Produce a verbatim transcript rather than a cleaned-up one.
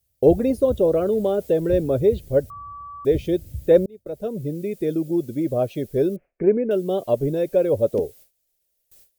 ઓગણીસો ચોરાણુંમાં તેમણે મહેશ ભટ્ટ નિર્દેશિત તેમની પ્રથમ હિન્દી તેલુગુ દ્વિભાષી ફિલ્મ ક્રિમિનલમાં અભિનય કર્યો હતો.